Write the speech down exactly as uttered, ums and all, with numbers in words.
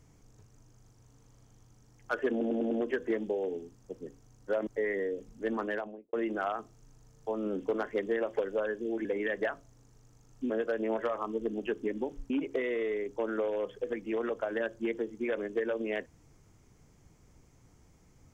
hace mucho tiempo, de, de manera muy coordinada con, con agentes de la Fuerza de Seguridad de allá. Venimos trabajando hace mucho tiempo y eh, con los efectivos locales, aquí específicamente de la unidad